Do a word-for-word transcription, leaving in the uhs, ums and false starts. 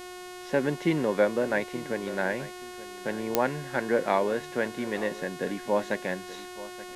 seventeen November nineteen twenty-nine, twenty-one hundred hours, twenty minutes and thirty-four seconds.